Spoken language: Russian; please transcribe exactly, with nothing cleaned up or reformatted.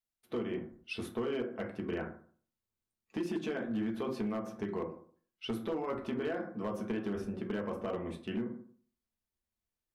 Истории. шестое октября. тысяча девятьсот семнадцатый год. шестого октября, двадцать третьего сентября по старому стилю,